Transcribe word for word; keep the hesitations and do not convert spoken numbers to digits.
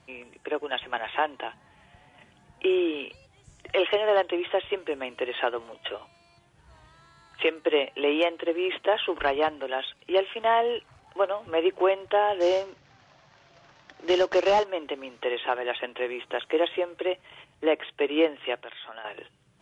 creo que una Semana Santa. Y el género de la entrevista siempre me ha interesado mucho. Siempre leía entrevistas subrayándolas y al final, bueno, me di cuenta de, de lo que realmente me interesaba en las entrevistas, que era siempre la experiencia personal.